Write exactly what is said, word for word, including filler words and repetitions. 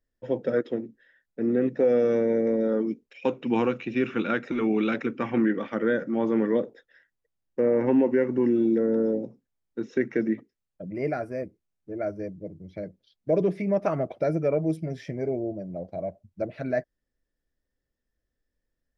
بتاعتهم، ان انت بتحط بهارات كتير في الاكل، والاكل بتاعهم بيبقى حراق معظم الوقت، فهم بياخدوا ال- السكة دي. طب ليه العذاب؟ ليه العذاب برضه؟ مش عارف. برضه في مطعم أنا كنت عايز اجربه اسمه شيميرو رومان، لو تعرفه، ده محل اكل.